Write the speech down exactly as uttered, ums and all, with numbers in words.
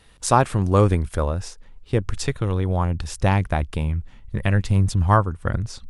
Aside from loathing Phyllis, he had particularly wanted to stag that game and entertain some Harvard friends.